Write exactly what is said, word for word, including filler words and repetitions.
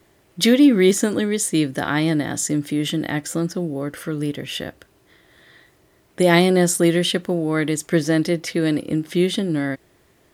Judy recently received the I N S Infusion Excellence Award for Leadership. The I N S Leadership Award is presented to an infusion nurse